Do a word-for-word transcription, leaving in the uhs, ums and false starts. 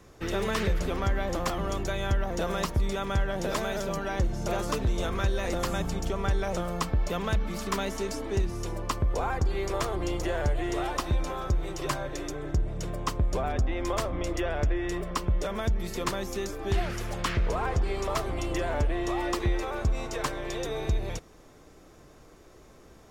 You're my left, you're my right. I'm wrong, and you're right. You're my stew, you're my right. You're my sunrise. Gasoline, you're my light. My future, my life. You're my peace, my safe space. Wadi mommy jari. Wadi mommy jari. Wadi mommy jari. You're my peace, you're my safe space. Wadi mommy jari.